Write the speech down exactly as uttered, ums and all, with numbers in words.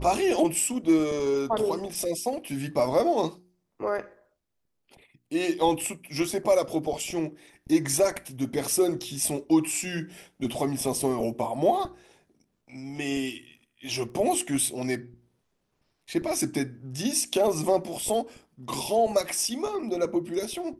Paris, en dessous de trois trois mille. mille cinq cents, tu vis pas vraiment, hein. Ouais. Et en dessous, je sais pas la proportion exacte de personnes qui sont au-dessus de trois mille cinq cents euros par mois, mais je pense que c- on est, je sais pas, c'est peut-être dix, quinze, vingt pour cent grand maximum de la population.